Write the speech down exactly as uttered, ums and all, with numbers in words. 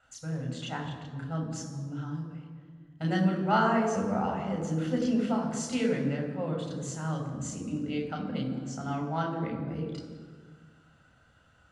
Birds chattered in clumps along the highway, and then would rise over our heads in flitting flocks, steering their course to the south and seemingly accompanying us on our wandering way.